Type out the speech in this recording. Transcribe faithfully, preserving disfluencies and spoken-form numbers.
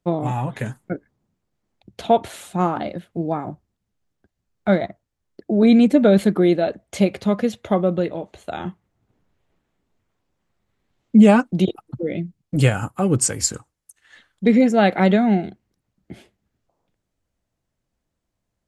Oh, Wow, okay. top five. Wow. Okay. We need to both agree that TikTok is probably up there. Yeah, Do you agree? yeah, I would say so. Because like I don't